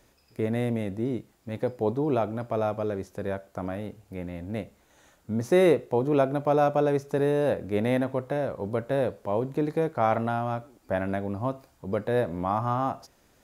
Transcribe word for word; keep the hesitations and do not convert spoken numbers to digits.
ගෙනීමේදී මේක පොදු ලග්න පලාපල විස්තරයක් තමයි ගෙනෙන්නේ. මෙසේ පොදු ලග්න පලාපල විස්තරය ගෙනෙනකොට ඔබට පෞද්ගලික කාරණාවක් පැන නැගුණහොත් ඔබට මහා